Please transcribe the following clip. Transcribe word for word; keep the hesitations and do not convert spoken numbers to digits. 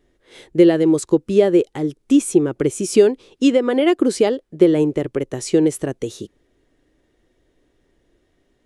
de la demoscopía de altísima precisión y, de manera crucial, de la interpretación estratégica.